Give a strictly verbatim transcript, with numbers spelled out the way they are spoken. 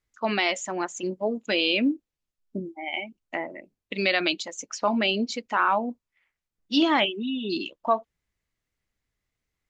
começam a se envolver, né, eh, primeiramente é sexualmente e tal, e aí qual